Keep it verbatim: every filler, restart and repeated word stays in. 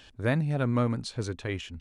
Then he had a moment's hesitation.